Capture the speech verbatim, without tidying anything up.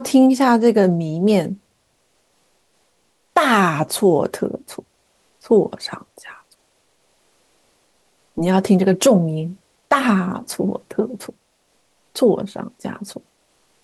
听一下这个谜面，大错特错，错上加错。你要听这个重音，大错特错，错上加错。